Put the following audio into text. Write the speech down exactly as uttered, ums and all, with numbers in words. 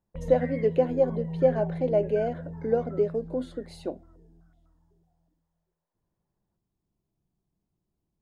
Il servit de carrière de pierre après la guerre lors des reconstructions.